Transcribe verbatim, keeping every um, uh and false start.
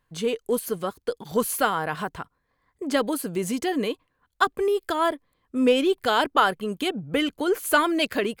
مجھے اس وقت غصہ آ رہا تھا جب اس وزیٹر نے اپنی کار میری کار پارکنگ کے بالکل سامنے کھڑی